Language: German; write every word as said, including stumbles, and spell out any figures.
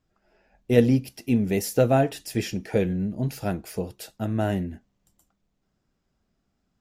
Er liegt im Westerwald zwischen Köln und Frankfurt am Main.